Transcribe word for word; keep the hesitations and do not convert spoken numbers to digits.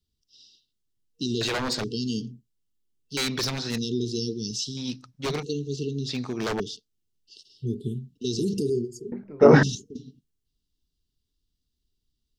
y los llevamos al baño. Y ahí empezamos a llenarlos de agua. Sí, yo creo que fue solo unos cinco globos. Ok. Los adultos.